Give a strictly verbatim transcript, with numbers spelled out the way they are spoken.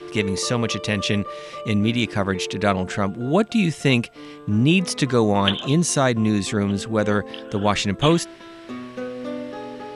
giving so much attention in media coverage to Donald Trump. What do you think needs to go on inside newsrooms, whether the Washington Post,